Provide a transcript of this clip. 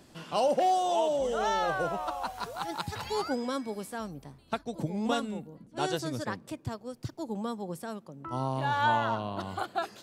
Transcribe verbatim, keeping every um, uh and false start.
오호! 탁구 공만 보고 싸웁니다. 탁구 공만 보고. 소연 선수 라켓하고 탁구 공만 보고 싸울 겁니다. 아